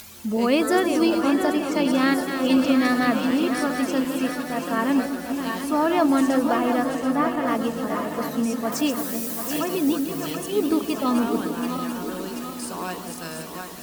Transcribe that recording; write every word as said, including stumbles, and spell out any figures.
भोयेजर दुई अन्तरिक्ष यान एन्टेनामा दुई प्रतिशत शिफ्टका कारण सौर्यमण्डल बाहिर सदाका लागि हराएको सुनेपछि मैले निकै दुखित अनुभूति